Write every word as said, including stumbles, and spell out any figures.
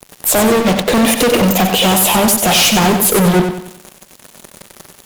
Zoll wird künftig im Verkehrshaus der Schweiz in